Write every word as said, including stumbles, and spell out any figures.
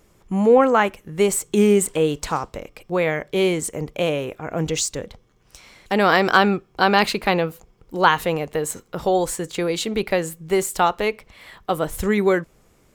More like this is a topic, where is and a are understood. I know I'm I'm I'm actually kind of laughing at this whole situation because this topic of a three-word